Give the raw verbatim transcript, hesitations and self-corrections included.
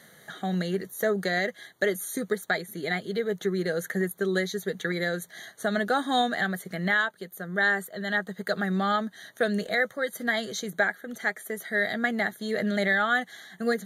homemade. It's so good, but it's super spicy, and I eat it with Doritos because it's delicious with Doritos. So I'm gonna go home and I'm gonna take a nap, get some rest, and then I have to pick up my mom from the airport tonight. She's back from Texas, her and my nephew, and later on I'm going to